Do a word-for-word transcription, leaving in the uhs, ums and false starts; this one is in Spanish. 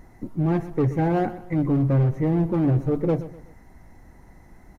más pesada en comparación con las otras